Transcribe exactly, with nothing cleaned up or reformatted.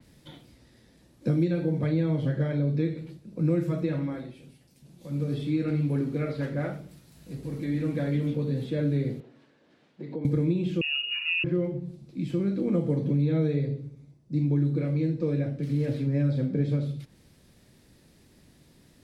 También acompañados acá en la U T E C, no olfatean mal ellos. Cuando decidieron involucrarse acá es porque vieron que había un potencial de, de compromiso y sobre todo una oportunidad de, de involucramiento de las pequeñas y medianas empresas